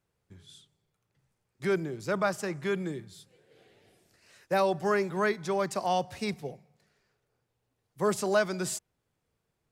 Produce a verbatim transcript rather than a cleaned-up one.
Good news. Everybody say good news. That will bring great joy to all people. Verse eleven, the